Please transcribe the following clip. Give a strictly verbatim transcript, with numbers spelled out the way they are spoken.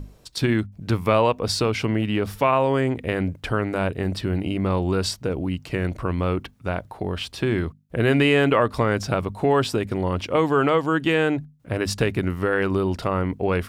to develop a social media following and turn that into an email list that we can promote that course to. And in the end, our clients have a course they can launch over and over again, and it's taken very little time away from